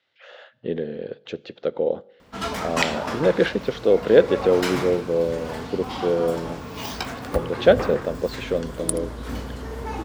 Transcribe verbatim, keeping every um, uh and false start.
или что-то типа такого. И напишите, что привет, я тебя увидел в группе, в каком-то чате, там посвященном там